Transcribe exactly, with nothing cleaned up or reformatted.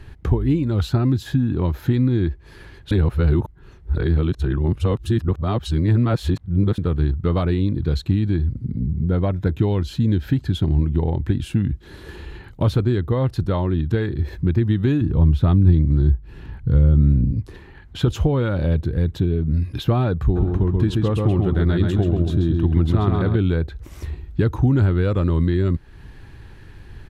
på en og samme tid at finde se og færdig. Jeg har lidt til om så set du bare opstilling. Han var sidst, der det. Hvad var det egentlig, der skete? Hvad var det, der gjorde, at Signe fik det, som hun gjorde, og blev syg? Og så det, jeg gør til daglig i dag, med det, vi ved om sammenhængene, øhm, så tror jeg, at, at øh, svaret på, på, på det spørgsmål, der den er intro til dokumentaren, er vel, at jeg kunne have været der noget mere.